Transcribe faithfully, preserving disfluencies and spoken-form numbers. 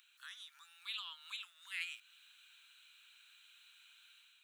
เฮ้ยมึงไม่ลองไม่รู้ไง